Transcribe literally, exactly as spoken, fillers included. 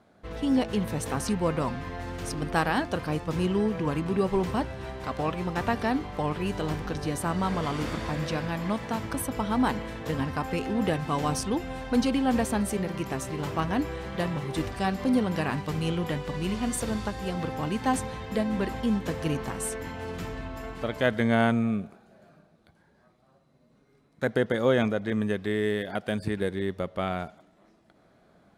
hingga investasi bodong. Sementara terkait pemilu dua ribu dua puluh empat, Kapolri mengatakan Polri telah bekerja sama melalui perpanjangan nota kesepahaman dengan K P U dan Bawaslu menjadi landasan sinergitas di lapangan dan mewujudkan penyelenggaraan pemilu dan pemilihan serentak yang berkualitas dan berintegritas. Terkait dengan T P P O yang tadi menjadi atensi dari Bapak